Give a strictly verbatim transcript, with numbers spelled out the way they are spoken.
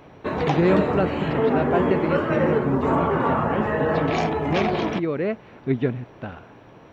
일회용 플라스틱 접시나 빨대 등의 사용을 금지하는 규정을 이천십구 년 십이월에 의결했다.